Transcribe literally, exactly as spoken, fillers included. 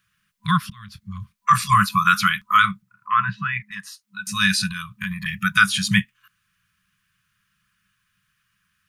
Or Florence Poe. Or Florence Poe, that's right. I, honestly, it's, it's Léa Seydoux any day, but that's just me.